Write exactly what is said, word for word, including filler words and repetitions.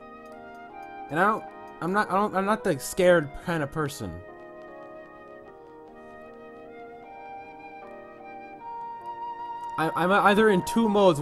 And I don't, I'm not, I don't, I'm not the scared kind of person. I, I'm either in two modes.